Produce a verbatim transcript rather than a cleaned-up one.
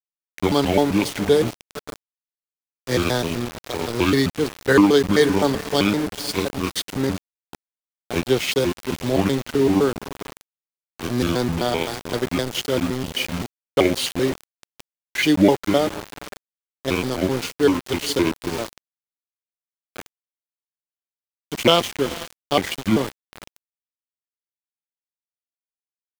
coming home yesterday, and uh, the lady just barely made it on the plane. Sat next to me. I just said good morning to her, and then uh, I began studying. She fell asleep. She woke up, and the Holy Spirit just said, uh, Pastor, how's she doing?